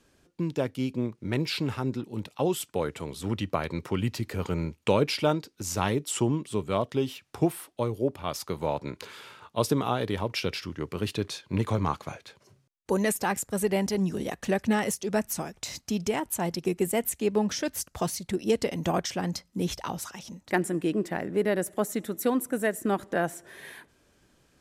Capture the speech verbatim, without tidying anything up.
dagegen Menschenhandel und Ausbeutung, so die beiden Politikerinnen. Deutschland sei zum, so wörtlich, Puff Europas geworden. Aus dem A R D-Hauptstadtstudio berichtet Nicole Markwald. Bundestagspräsidentin Julia Klöckner ist überzeugt, die derzeitige Gesetzgebung schützt Prostituierte in Deutschland nicht ausreichend. Ganz im Gegenteil, weder das Prostitutionsgesetz noch das